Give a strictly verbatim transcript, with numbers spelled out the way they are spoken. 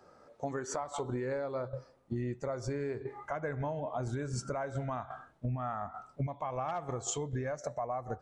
conversar sobre ela e trazer, cada irmão às vezes traz uma, uma, uma palavra sobre esta palavra